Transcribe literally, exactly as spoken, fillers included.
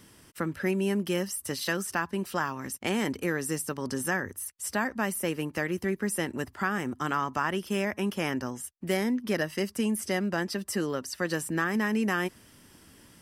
From premium gifts to show-stopping flowers and irresistible desserts, start by saving thirty-three percent with Prime on all body care and candles. Then get a fifteen stem bunch of tulips for just nine ninety-nine.